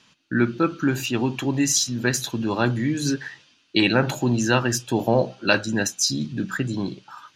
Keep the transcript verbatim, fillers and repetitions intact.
Le peuple fit retourner Sylvestre de Raguse et l'intronisa, restaurant la dynastie de Prédimir.